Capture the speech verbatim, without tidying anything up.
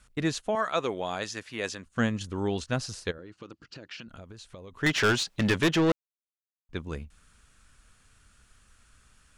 It is far otherwise if he has infringed the rules necessary for the protection of his fellow creatures, individually and collectively.